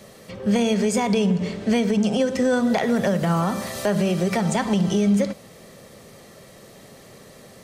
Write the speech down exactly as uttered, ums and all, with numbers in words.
Về với gia đình, về với những yêu thương đã luôn ở đó và về với cảm giác bình yên rất